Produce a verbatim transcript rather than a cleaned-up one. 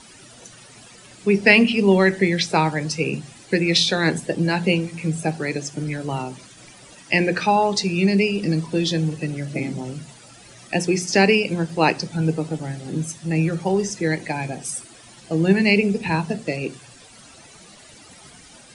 We thank you, Lord, for your sovereignty, for the assurance that nothing can separate us from your love, and the call to unity and inclusion within your family. As we study and reflect upon the book of Romans, may your Holy Spirit guide us, illuminating the path of faith